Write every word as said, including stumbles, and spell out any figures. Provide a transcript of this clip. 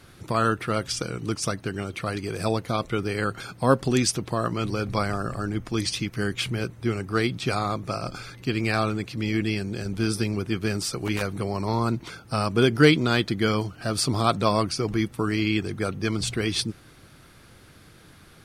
fire trucks. It looks like they're going to try to get a helicopter there. Our police department, led by our, our new police chief, Eric Schmidt, doing a great job uh, getting out in the community and, and visiting with the events that we have going on. Uh, but a great night to go. Have some hot dogs. They'll be free. They've got a demonstration.